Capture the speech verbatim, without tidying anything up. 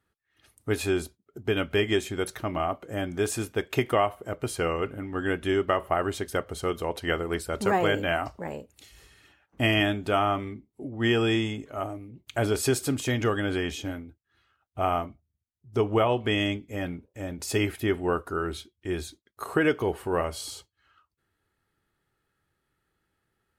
which has been a big issue that's come up. And this is the kickoff episode, and we're going to do about five or six episodes altogether. At least that's our right, plan now. Right. And um, really, um, as a systems change organization, um, the well-being and, and safety of workers is critical for us.